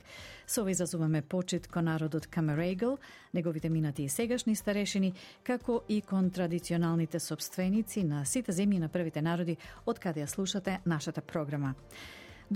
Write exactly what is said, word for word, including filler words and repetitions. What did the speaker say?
Со ова изазуваме почит кон народот Камерејгл, неговите минати и сегашни старешини, како и кон традиционалните собственици на сите земји на првите народи од каде ја слушате нашата програма.